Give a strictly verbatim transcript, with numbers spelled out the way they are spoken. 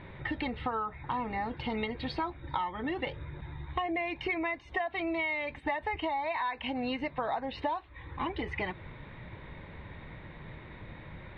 cooking for, I don't know, ten minutes or so, I'll remove it. I made too much stuffing mix. That's okay. I can use it for other stuff. I'm just going to